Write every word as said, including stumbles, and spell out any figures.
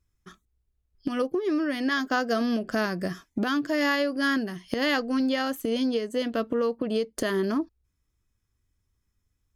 Mu lukumi mu lwenda nkaaga mu mukaaga Bbanka ya Uganda era yagunjaawo siringi ez'empapula okuli ettaano